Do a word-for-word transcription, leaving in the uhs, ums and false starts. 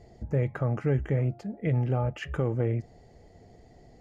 They congregate in large coveys.